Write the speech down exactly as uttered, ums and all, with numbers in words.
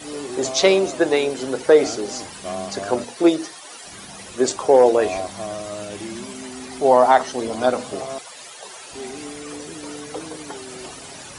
is change the names and the faces to complete this correlation, or actually a metaphor.